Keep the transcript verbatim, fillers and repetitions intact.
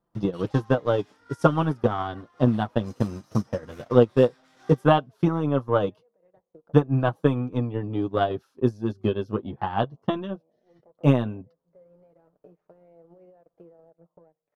idea, which is that like someone is gone and nothing can compare to that. Like that, it's that feeling of like that nothing in your new life is as good as what you had, kind of. And